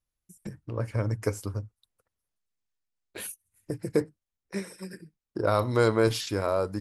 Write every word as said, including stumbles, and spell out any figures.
الله كان الكسلان. يا عم ماشي، هديك